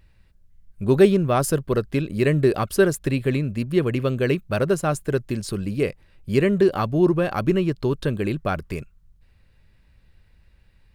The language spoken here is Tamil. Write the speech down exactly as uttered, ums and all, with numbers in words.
குகையின் வாசற்புறத்தில் இரண்டு அப்சர ஸ்திரீகளின் திவ்ய வடிவங்களைப் பரத சாஸ்திரத்தில் சொல்லிய இரண்டு அபூர்வ அபிநயத் தோற்றங்களில் பார்த்தேன்.